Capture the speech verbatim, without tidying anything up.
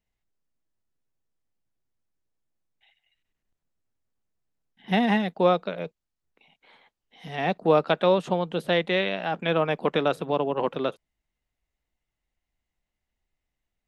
হ্যাঁ হ্যাঁ, কুয়াকা হ্যাঁ, কুয়াকাটাও সমুদ্র সাইডে আপনার অনেক হোটেল আছে, বড় বড় হোটেল আছে।